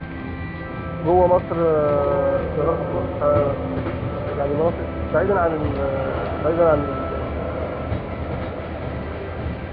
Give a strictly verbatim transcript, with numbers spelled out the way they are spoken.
جوه مصر يعني مناطق بعيدا عن بعيدا عن